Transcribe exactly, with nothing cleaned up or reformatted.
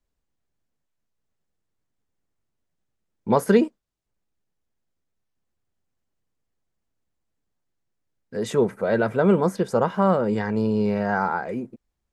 مصري. شوف الافلام المصري بصراحه يعني